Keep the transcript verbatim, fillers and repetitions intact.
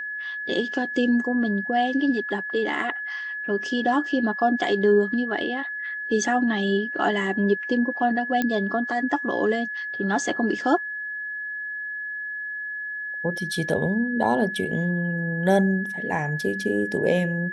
để cho tim của mình quen cái nhịp đập đi đã. Rồi khi đó khi mà con chạy được như vậy á, thì sau này gọi là nhịp tim của con đã quen dần, con tăng tốc độ lên thì nó sẽ không bị khớp. Ủa thì chị tưởng đó là chuyện nên phải làm chứ chứ tụi em